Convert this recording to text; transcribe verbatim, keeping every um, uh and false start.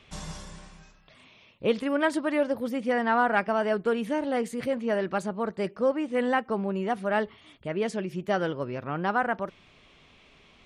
El Tribunal Superior de Justicia de Navarra acaba de autorizar la exigencia del pasaporte COVID en la comunidad foral que había solicitado el Gobierno. Navarra por